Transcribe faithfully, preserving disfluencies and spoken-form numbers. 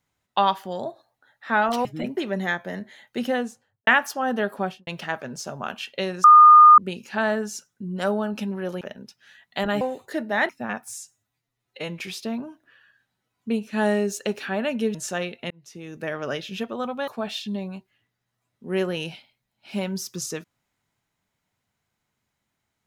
awful. How do things even happen? Because that's why they're questioning Kevin so much, is because no one can really end. And I hope could that that's interesting, because it kind of gives insight into their relationship a little bit, questioning really him specifically.